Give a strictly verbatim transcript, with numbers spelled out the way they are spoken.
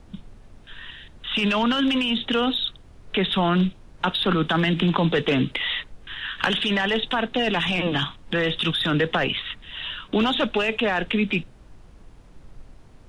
sino unos ministros que son absolutamente incompetentes. Al final es parte de la agenda de destrucción de país. Uno se puede quedar criticando